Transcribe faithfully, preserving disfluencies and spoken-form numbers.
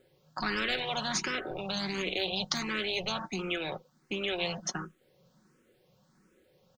Kolore mordoxka bere egiten ari da pinua, pinu beltza.